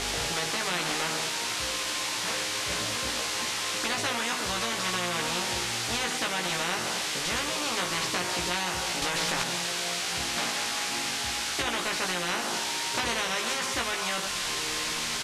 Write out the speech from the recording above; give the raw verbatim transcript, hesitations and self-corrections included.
進めてまいります。皆さんもよくご存知のように、イエス様にはじゅうににんの弟子たちがいました。今日の箇所では彼らがイエス様によって